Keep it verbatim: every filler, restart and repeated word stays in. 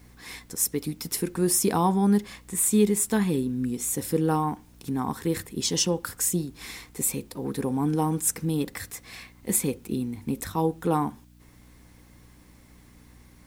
Das bedeutet für gewisse Anwohner, dass sie ihr Daheim müssen verlassen müssen. Die Nachricht war ein Schock. Das hat auch der Roman Lanz gemerkt. Es hat ihn nicht kalt gelassen.